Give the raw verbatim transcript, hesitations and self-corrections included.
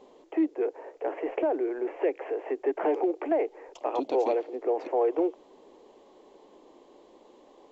car c'est cela le, le sexe, c'est être incomplet par Tout rapport à, à l'avenue de l'enfant. Et donc,